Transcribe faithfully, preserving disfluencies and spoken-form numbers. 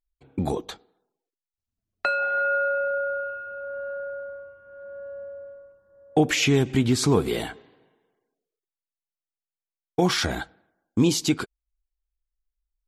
год. Общее предисловие. Оша – мистик